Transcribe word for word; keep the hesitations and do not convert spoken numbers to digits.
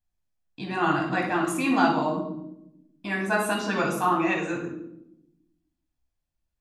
even on a, like on a scene level, you know, because that's essentially what a song is. It,